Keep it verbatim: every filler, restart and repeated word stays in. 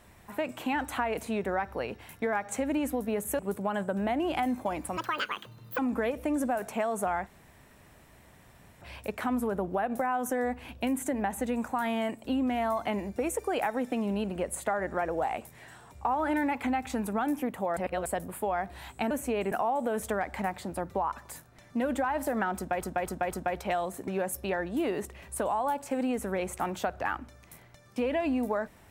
Traffic can't tie it to you directly. Your activities will be associated with one of the many endpoints on the Tor network. Some great things about Tails are it comes with a web browser, instant messaging client, email, and basically everything you need to get started right away. All internet connections run through Tor, like I said before, and associated all those direct connections are blocked. No drives are mounted by, by, by, by Tails, the U S B are used, so all activity is erased on shutdown. Data you work